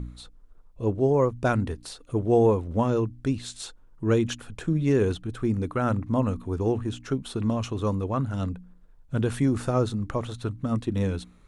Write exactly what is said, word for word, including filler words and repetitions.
A war of bandits, a war of wild beasts, raged for two years between the Grand Monarch with all his troops and marshals on the one hand, and a few thousand Protestant mountaineers